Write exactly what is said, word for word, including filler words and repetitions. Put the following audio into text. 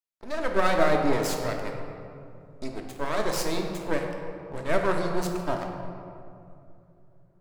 And then a bright idea struck him. He would try the same trick whenever he was caught.